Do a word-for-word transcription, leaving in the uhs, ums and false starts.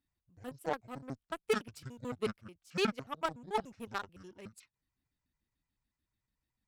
भनसाघर में कतेक झिंगुर देखै छी जे हमर मोन घिना गेल अछि।